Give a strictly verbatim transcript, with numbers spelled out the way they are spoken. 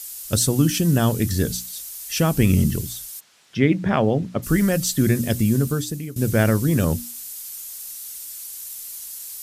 A solution now exists: Shopping Angels. Jade Powell, a pre-med student at the University of Nevada, Reno,